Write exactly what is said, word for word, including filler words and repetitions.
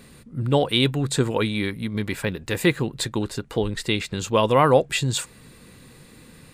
not able to, or you, you maybe find it difficult to go to the polling station as well, there are options